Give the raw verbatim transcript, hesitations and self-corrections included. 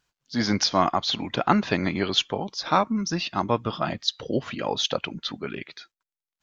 Sie sind zwar absolute Anfänger ihres Sports, haben sich aber bereits Profi-Ausstattung zugelegt.